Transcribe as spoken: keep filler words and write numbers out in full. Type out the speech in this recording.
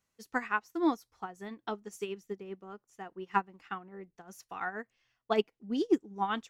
is perhaps the most pleasant of the Saves the Day books that we have encountered thus far. Like, we launch